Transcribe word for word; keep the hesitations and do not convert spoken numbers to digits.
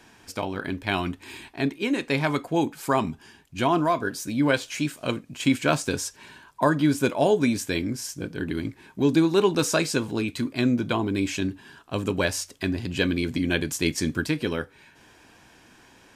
dollar and pound. And in it, they have a quote from John Roberts, the U S Chief of Chief Justice, argues that all these things that they're doing will do little decisively to end the domination of the West and the hegemony of the United States in particular.